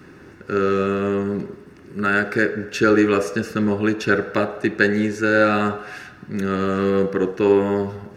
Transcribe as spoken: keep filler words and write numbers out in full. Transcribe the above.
na jaké účely vlastně jsme mohli čerpat ty peníze a proto